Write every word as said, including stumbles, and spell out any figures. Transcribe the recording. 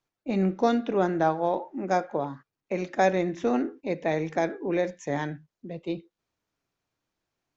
Enkontruan dago gakoa, elkar entzun eta elkar ulertzean, beti.